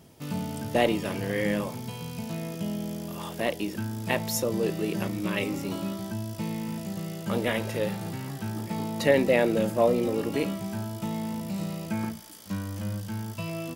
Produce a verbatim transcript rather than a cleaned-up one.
That is unreal. Oh, that is absolutely amazing. I'm going to turn down the volume a little bit.